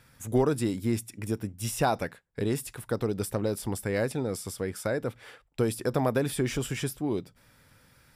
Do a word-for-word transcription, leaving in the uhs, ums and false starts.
В городе есть где-то десяток рестиков, которые доставляют самостоятельно со своих сайтов. То есть эта модель все еще существует.